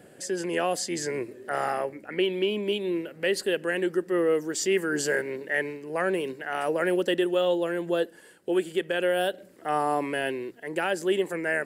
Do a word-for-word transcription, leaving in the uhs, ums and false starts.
In the off season, uh, I mean, me meeting basically a brand new group of receivers and and learning, uh, learning what they did well, learning what what we could get better at, um, and and guys leading from there.